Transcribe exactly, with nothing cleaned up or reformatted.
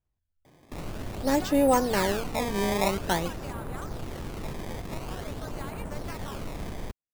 nine three one nine F U one five